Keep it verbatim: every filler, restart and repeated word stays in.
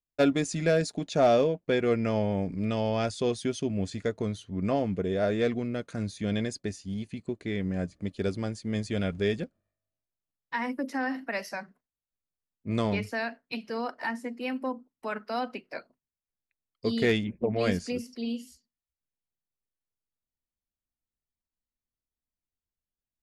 Tal vez sí la he escuchado, pero no, no asocio su música con su nombre. ¿Hay alguna canción en específico que me, ha- me quieras man- mencionar de ella? ¿Has escuchado Expreso? Y No. eso estuvo hace tiempo por todo TikTok. Ok, Y ¿y cómo Please, es? Please, Please,